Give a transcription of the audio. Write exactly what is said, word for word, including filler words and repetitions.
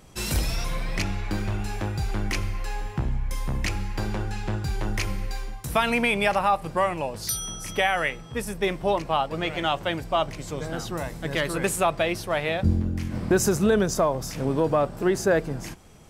Finally meeting the other half of the bro-in-laws. Scary. This is the important part. We're making our famous barbecue sauce now. That's right. Okay, so this is our base right here. This is lemon sauce, and we go about three seconds.